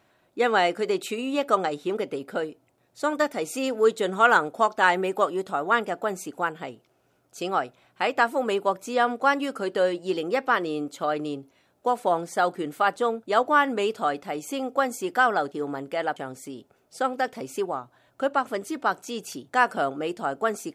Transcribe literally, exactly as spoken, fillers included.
因為佢哋處於一個危險嘅地區。桑德提斯會盡可能擴大美國與台灣嘅軍事關係。此外，喺答覆美國之音關於佢對二零一八年財年國防授權法中有關美台提升軍事交流條文嘅立場時，桑德提斯話佢百分之百支持加強美台軍事